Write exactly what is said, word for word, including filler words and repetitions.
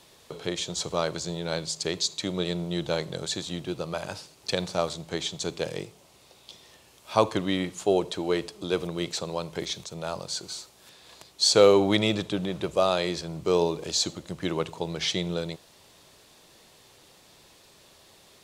patient survivors in the United States, two million new diagnoses, you do the math, ten thousand patients a day. How could we afford to wait eleven weeks on one patient's analysis? So we needed to devise and build a supercomputer, what we call machine learning.